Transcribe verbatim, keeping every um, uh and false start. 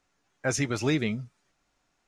As he was leaving.